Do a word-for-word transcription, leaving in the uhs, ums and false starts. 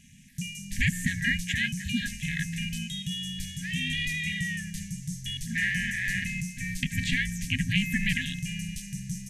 It's a chance to get away from it all.